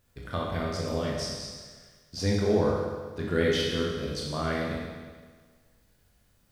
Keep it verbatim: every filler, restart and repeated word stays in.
compounds and alliances. Zinc ore, the grayish dirt that is mined